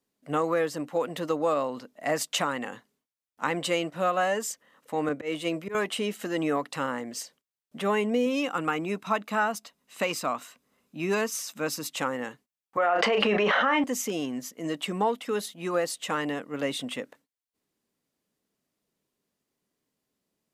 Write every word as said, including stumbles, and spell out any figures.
nowhere as important to the world as China. I'm Jane Perlez, former Beijing bureau chief for the New York Times. Join me on my new podcast, Face Off, U S versus China, where I'll take you behind the scenes in the tumultuous U S China relationship.